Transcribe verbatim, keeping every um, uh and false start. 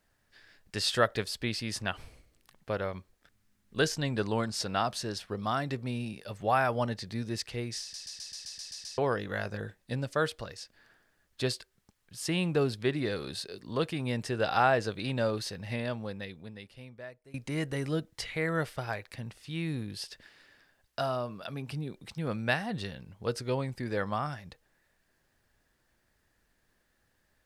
destructive species. No. But um, listening to Lauren's synopsis reminded me of why I wanted to do this case story, rather, in the first place. Just seeing those videos, looking into the eyes of Enos and Ham when they when they came back, they did. They looked terrified, confused. Um, I mean, can you can you imagine what's going through their mind?